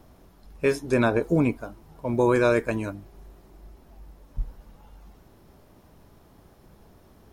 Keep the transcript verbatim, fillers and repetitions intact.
Es de nave única, con bóveda de cañón.